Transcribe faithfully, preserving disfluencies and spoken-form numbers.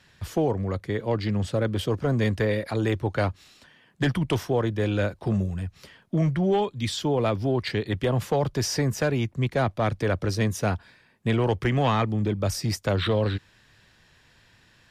formula che oggi non sarebbe sorprendente, è all'epoca del tutto fuori del comune. Un duo di sola voce e pianoforte senza ritmica, a parte la presenza nel loro primo album del bassista Georges